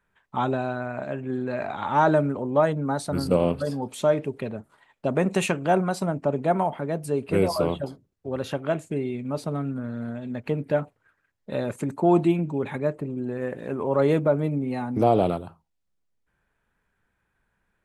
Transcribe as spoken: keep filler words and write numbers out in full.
على العالم الاونلاين، مثلا الاونلاين بالظبط. ويب سايت وكده. طب انت شغال مثلا ترجمة وحاجات زي كده، ولا بالظبط. شغال ولا شغال في مثلا آه، انك انت آه، في الكودينج والحاجات ال- القريبة مني يعني؟ لا لا لا لا.